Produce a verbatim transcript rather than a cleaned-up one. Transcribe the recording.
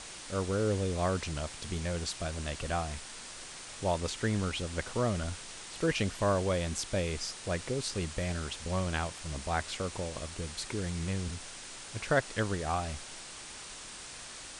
are rarely large enough to be noticed by the naked eye, while the streamers of the corona, stretching far away in space like ghostly banners blown out from the black circle of the obscuring moon, attract every eye.